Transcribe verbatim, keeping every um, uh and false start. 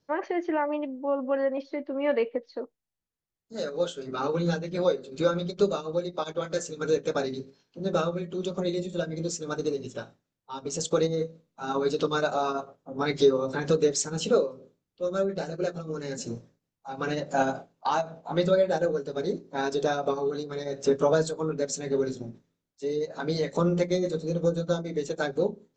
আমার ছিল আমি বলবো যে নিশ্চয়ই তুমিও দেখেছো। হ্যাঁ অবশ্যই, বাহুবলী না দেখে হয়? যদিও আমি কিন্তু বাহুবলী পার্ট ওয়ানটা সিনেমাতে দেখতে পারিনি, কিন্তু বাহুবলী টু যখন রিলিজ হয়েছিল আমি কিন্তু সিনেমা থেকে দেখেছিলাম। আহ, বিশেষ করে আহ, ওই যে তোমার আহ, মানে কি ওখানে তো দেবসানা ছিল, তো আমার ওই ডায়লগুলো এখন মনে আছে। আহ, মানে আহ, আর আমি তোমাকে ডায়লগ বলতে পারি, আহ, যেটা বাহুবলী মানে যে প্রভাস যখন দেবসেনাকে বলেছিল যে আমি এখন থেকে যতদিন পর্যন্ত আমি বেঁচে থাকবো